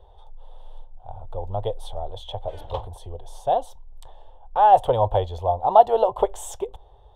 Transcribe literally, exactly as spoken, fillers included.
Uh, gold nuggets. Right, let's check out this book and see what it says. Ah, it's twenty-one pages long. I might do a little quick skip